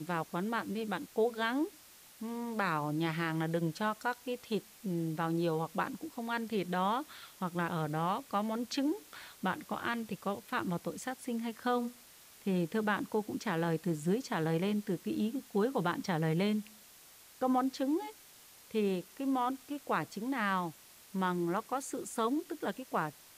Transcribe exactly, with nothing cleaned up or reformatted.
vào quán bạn đi, bạn cố gắng bảo nhà hàng là đừng cho các cái thịt vào nhiều, hoặc bạn cũng không ăn thịt đó, hoặc là ở đó có món trứng, bạn có ăn thì có phạm vào tội sát sinh hay không? Thì thưa bạn, cô cũng trả lời từ dưới trả lời lên, từ cái ý cuối của bạn trả lời lên. Có món trứng ấy, thì cái món cái quả trứng nào mà nó có sự sống, tức là cái quả